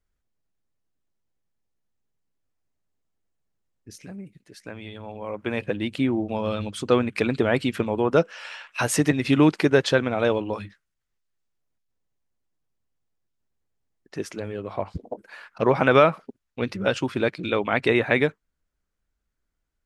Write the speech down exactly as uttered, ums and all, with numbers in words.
تسلمي تسلمي يا ماما، ربنا يخليكي، ومبسوطه قوي اني اتكلمت معاكي في الموضوع ده. حسيت ان في لود كده اتشال من عليا والله. تسلمي يا ضحى. هروح انا بقى، وانت بقى شوفي الاكل لو معاكي اي حاجه.